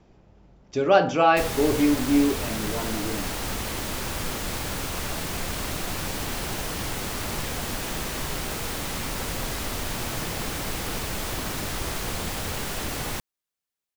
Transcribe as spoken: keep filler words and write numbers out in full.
Gerard Drive, Goldhill View and One Room.